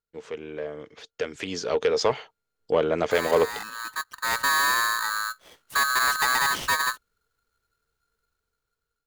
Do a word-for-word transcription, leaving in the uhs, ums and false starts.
وفي ال- في التنفيذ او كده، صح ولا انا فاهم غلط؟